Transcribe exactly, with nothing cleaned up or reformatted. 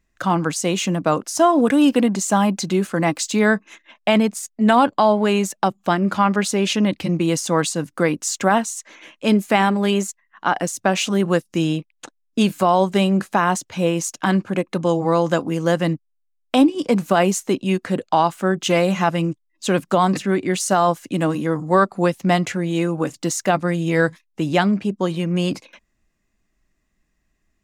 conversation about, so what are you going to decide to do for next year? And it's not always a fun conversation. It can be a source of great stress in families, uh, especially with the evolving, fast-paced, unpredictable world that we live in. Any advice that you could offer, Jay, having sort of gone through it yourself, you know, your work with Mentor U, with Discovery Year, the young people you meet,